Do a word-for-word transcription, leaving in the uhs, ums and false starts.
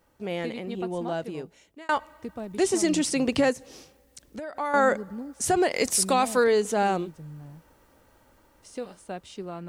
man and he will love you. Now, this is interesting because there are some, it's scoffer is, um,